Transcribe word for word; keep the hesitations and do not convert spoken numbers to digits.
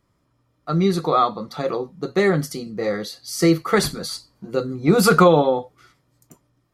A musical album titled "The Berenstein Bears Save Christmas: The Musical".